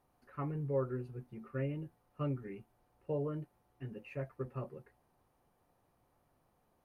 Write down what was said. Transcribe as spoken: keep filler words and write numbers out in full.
Common borders with Ukraine, Hungary, Poland and the Czech Republic.